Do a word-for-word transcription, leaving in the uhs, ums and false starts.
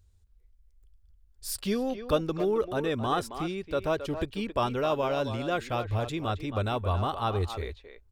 Skew કંદમૂળ અને માંસથી તથા ચુટગી પાંદડાંવાળા લીલા શાકભાજીમાંથી બનાવવામાં આવે છે.